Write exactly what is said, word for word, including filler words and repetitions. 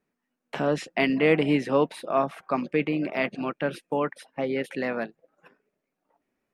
thus ended his hopes of competing at motorsport's highest level.